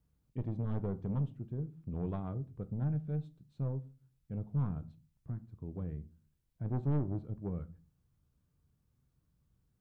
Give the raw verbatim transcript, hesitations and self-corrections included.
It is neither demonstrative nor loud, but manifests itself in a quiet, practical way, and is always at work.